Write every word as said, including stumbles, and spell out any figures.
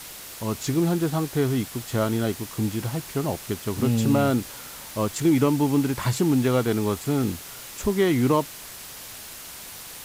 어, 지금 현재 상태에서 입국 제한이나 입국 금지를 할 필요는 없겠죠. 그렇지만 음. 어, 지금 이런 부분들이 다시 문제가 되는 것은 초기에 유럽